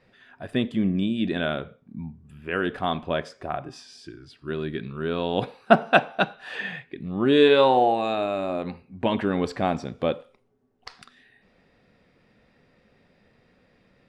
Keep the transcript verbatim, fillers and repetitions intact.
I think you need in a very complex, God, this is really getting real, getting real uh, bunker in Wisconsin. But